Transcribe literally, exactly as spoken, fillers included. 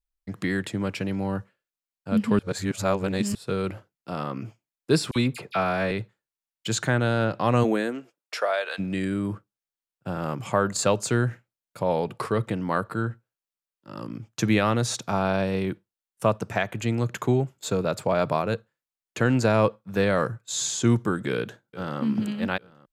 drink beer too much anymore. Uh, mm-hmm. Towards the style of an episode. Um, this week I just kind of on a whim tried a new um, hard seltzer called Crook and Marker. Um, to be honest, I thought the packaging looked cool, so that's why I bought it. Turns out they are super good. Um, mm-hmm. And I